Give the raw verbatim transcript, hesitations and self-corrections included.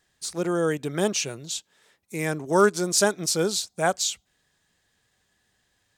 It's literary dimensions. And words and sentences, that's